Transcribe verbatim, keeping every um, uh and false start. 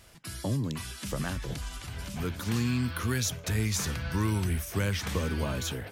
Only from Apple. The clean, crisp taste of brewery fresh Budweiser.